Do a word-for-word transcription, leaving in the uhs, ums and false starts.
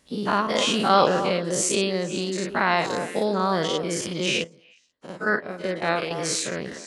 He also gave the state of being deprived of full knowledge of his condition, the hurt of their doubting his strength.